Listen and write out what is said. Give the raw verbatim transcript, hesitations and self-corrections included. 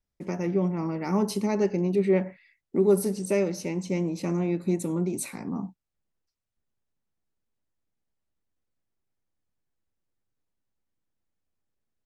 把它用上了。然后其他的肯定就是，如果自己再有闲钱，你相当于可以怎么理财嘛？